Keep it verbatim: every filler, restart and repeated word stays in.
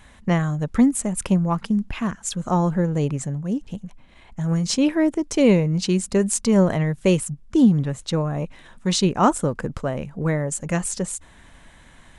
Now the princess came walking past with all her ladies in waiting, and when she heard the tune she stood still and her face beamed with joy, for she also could play Where's Augustus?